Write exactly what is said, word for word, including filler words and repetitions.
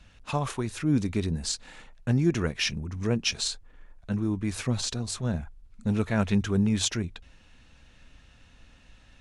Halfway through the giddiness, a new direction would wrench us, and we would be thrust elsewhere and look out into a new street.